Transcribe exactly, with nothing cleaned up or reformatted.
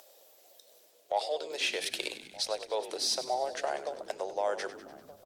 While holding the Shift key, select both the smaller triangle and the larger